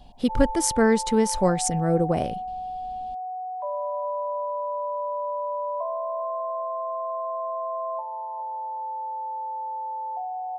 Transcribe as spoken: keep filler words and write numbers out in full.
He put the spurs to his horse and rode away.